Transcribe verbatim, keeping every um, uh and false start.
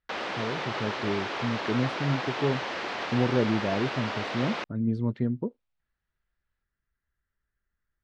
¿sabes? O sea, que como que mezclan un poco como realidad y fantasía al mismo tiempo.